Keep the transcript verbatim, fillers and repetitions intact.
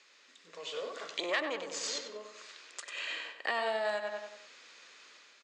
Bonjour. Et Amélie. Bonjour. Euh...